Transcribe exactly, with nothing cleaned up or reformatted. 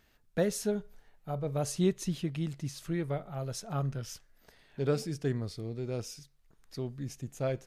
besser, aber was jetzt sicher gilt, ist, früher war alles anders. Ja, das ist immer so, oder? Das, so ist die Zeit